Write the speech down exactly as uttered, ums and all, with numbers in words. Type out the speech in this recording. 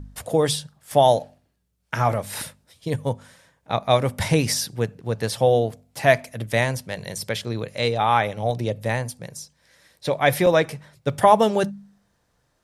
of course, fall out of, you know, out of pace with, with this whole tech advancement, especially with A I and all the advancements. So I feel like the problem with